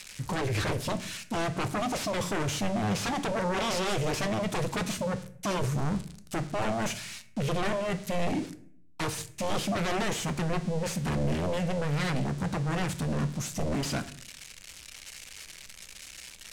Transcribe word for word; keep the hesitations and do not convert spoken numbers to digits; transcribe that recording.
κολυγάκι, προπονείται συνεχώς. Είναι σαν να το μουρμουρίζει η ίδια, σαν να είναι το δικό της μοτίβο, το οποίο όμως δηλώνει ότι αυτή έχει μεγαλώσει. Όταν βλέπουμε μέσα στην ταινία, είναι ήδη μεγάλη, οπότε μπορεί αυτό να ακουστεί μέσα.